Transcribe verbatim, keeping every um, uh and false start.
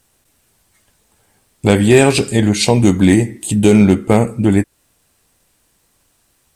La Vierge est le champ de blé qui donne le pain de l'éternel.